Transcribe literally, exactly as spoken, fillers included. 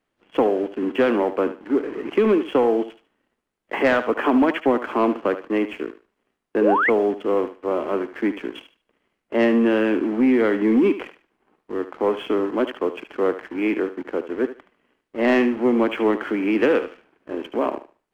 souls in general, but human souls have a much more complex nature than the souls of uh, other creatures. And uh, we are unique. We're closer, much closer to our Creator because of it. And we're much more creative as well.